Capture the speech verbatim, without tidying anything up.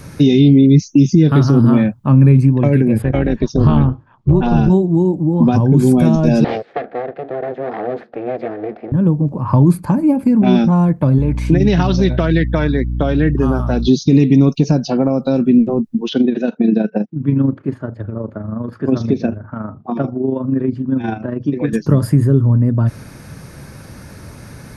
यही मीम इस, इसी हाँ हाँ एपिसोड हाँ, में है, अंग्रेजी बोल के थर्ड में, कैसे। थर्ड एपिसोड में। हाँ, वो हाँ, वो वो वो बात को हाउस का घुमाता जो है। सरकार के द्वारा जो हाउस दिए जाने थे ना लोगों को, हाउस था या फिर वो हाँ, था टॉयलेट नहीं नहीं, शीट हाउस नहीं, वगैरह। टॉयलेट टॉयलेट टॉयलेट देना था, हाँ, जिसके लिए विनोद के साथ झगड़ा होता है और विनोद भूषण के साथ मिल जाता है विनोद के साथ झगड़ा होता है, हाँ, उसके साथ उसके मिल साथ। जाता है, हाँ, हाँ तब वो अंग्रेजी में हाँ, बोलता है कि इसी कुछ वजह से। प्रोसीजर होने बाकी